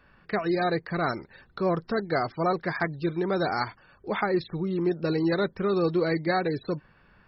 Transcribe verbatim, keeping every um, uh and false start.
ka ciyaari karaan ka hortagga falalka xagjirnimada ah waxaa isugu yimid dhalinyaro tiradoodu ay gaadhayso